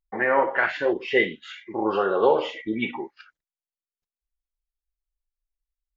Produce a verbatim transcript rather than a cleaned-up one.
Romeo caça ocells, rosegadors i micos.